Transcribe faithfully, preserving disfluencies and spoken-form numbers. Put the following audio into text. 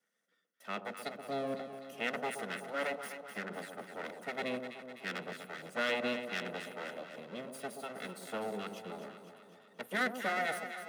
Topics include cannabis and athletics, cannabis for productivity, cannabis for anxiety, cannabis for a healthy immune system, and so much more. If you're curious